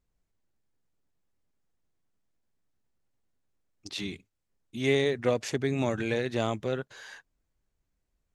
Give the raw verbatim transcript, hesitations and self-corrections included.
जी, ये drop shipping model है जहाँ पर